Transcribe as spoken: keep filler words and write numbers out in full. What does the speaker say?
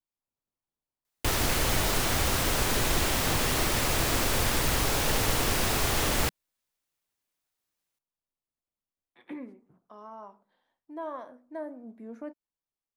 哦，那那你比如说。